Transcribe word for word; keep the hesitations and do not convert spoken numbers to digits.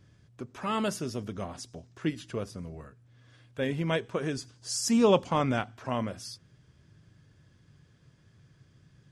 the promises of the gospel preached to us in the Word, that he might put his seal upon that promise.